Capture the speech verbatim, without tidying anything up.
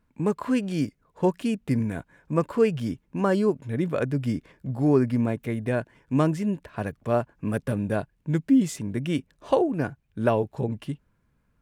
ꯃꯈꯣꯏꯒꯤ ꯍꯣꯀꯤ ꯇꯤꯝꯅ ꯃꯈꯣꯏꯒꯤ ꯃꯥꯌꯣꯛꯅꯔꯤꯕ ꯑꯗꯨꯒꯤ ꯒꯣꯜꯒꯤ ꯃꯥꯏꯀꯩꯗ ꯃꯥꯡꯖꯤꯟ ꯊꯥꯔꯛꯄ ꯃꯇꯝꯗ ꯅꯨꯄꯤꯁꯤꯡꯗꯒꯤ ꯍꯧꯅ ꯂꯥꯎ ꯈꯣꯡꯈꯤ ꯫